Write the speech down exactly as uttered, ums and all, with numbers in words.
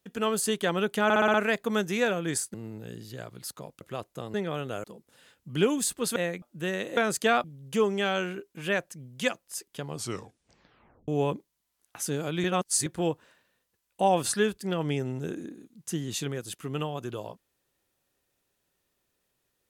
typen av musik, ja, men då kan jag rekommendera lyssna jävelskap-plattan. Den där då. Blues på sväg. Det svenska gungar rätt gött, kan man säga. Och alltså jag har lyssnat se på avslutningen av min tio kilometers promenad idag.